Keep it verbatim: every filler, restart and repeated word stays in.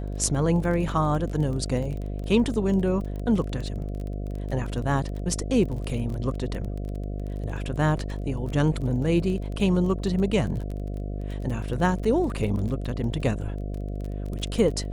smelling very hard at the nosegay, came to the window and looked at him. And after that Mister Abel came and looked at him. And after that the old gentleman and lady came and looked at him again. And after that they all came and looked at him together, which Kit